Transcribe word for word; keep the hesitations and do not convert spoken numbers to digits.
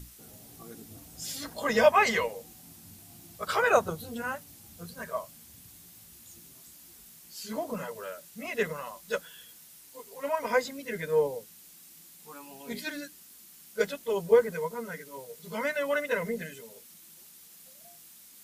これやばいよ。カメラだったら映るんじゃない？映んないか。すごくないこれ。見えてるかな？じゃあ、俺も今配信見てるけど、これも映るがちょっとぼやけてわかんないけど、画面の汚れみたいなのが見えてるでしょ。